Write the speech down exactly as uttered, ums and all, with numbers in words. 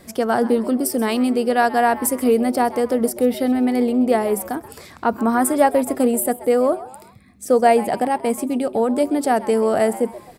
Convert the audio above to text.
इसकी आवाज़ बिल्कुल भी सुनाई नहीं देगी। और अगर आप इसे ख़रीदना चाहते हो तो डिस्क्रिप्शन में मैंने लिंक दिया है इसका, आप वहाँ से जाकर इसे ख़रीद सकते हो। सो गाइज़, अगर आप ऐसी वीडियो और देखना चाहते हो ऐसे